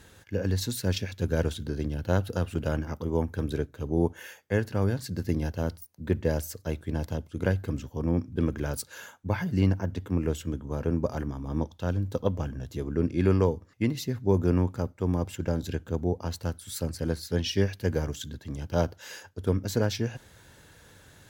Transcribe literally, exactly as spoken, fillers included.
لألسس شح تجارو سدتنياتات أب سودان عقبهم كم زركبوا إرتراويات سدتنياتات قداس قايكيناتات تجراي كم زخونو بمجلاس بحالين عدك من لسه مجبارن بألماما مقتالن تقبلنا تيبلون إلو يونيسيف بوجنو كابتوم أب سودان زركبوا أستات سنسلس شح تجارو سدتنياتات أتوم أسرع شح